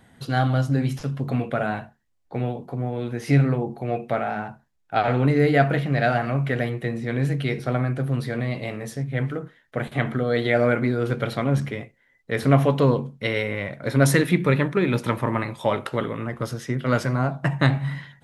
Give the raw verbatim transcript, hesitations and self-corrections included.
pues nada más lo he visto po- como para, como, como decirlo, como para alguna idea ya pregenerada, ¿no? Que la intención es de que solamente funcione en ese ejemplo. Por ejemplo, he llegado a ver videos de personas que es una foto, eh, es una selfie, por ejemplo, y los transforman en Hulk o alguna cosa así relacionada.